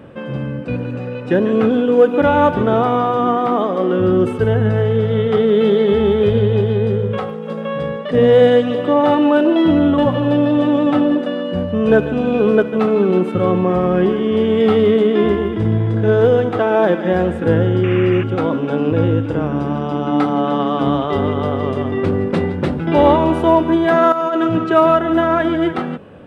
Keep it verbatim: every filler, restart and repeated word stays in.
ฉันลวดปรารถนาเลือเสน่ห์เก่งก็มันลวงนึกนึกสระไหมเคยตายแพงใส่จอมนังเนตราปองโสพยานังจอรไน